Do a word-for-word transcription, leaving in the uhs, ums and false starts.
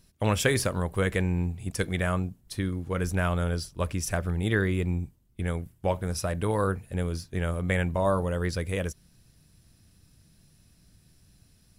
I want to show you something real quick. And he took me down to what is now known as Lucky's Taproom and Eatery, and, you know, walked in the side door, and it was, you know, abandoned bar or whatever. He's like, hey, I just